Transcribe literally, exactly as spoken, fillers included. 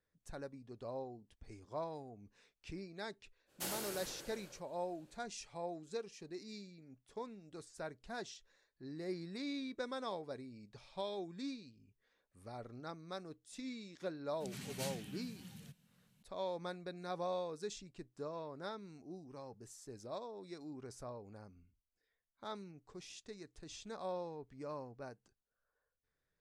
طلبید و داد پیغام کینک من و لشکری چو آتش حاضر شده ایم تند و سرکش لیلی به من آورید حالی ورنه من و تیغ لاابالی تا من به نوازشی که دانم او را به سزای او رسانم هم کشته تشنه آب یابد